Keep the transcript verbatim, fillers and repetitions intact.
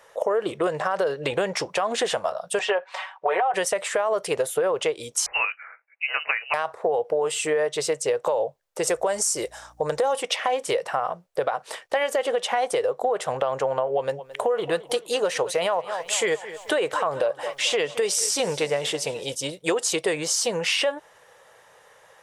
queer 理论它的理论主张是什么呢？就是围绕着 sexuality 的所有这一切压迫、剥削这些结构、这些关系，我们都要去拆解它，对吧？但是在这个拆解的过程当中呢，我们 queer 理论第一个首先要去对抗的是对性这件事情，以及尤其对于性身